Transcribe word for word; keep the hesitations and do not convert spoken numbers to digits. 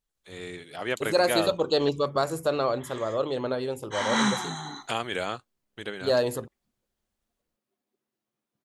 Eh, había Es gracioso practicado. porque mis papás están en Salvador, mi hermana vive en Salvador, entonces, Ah, mira, mira, mira. ya mis papás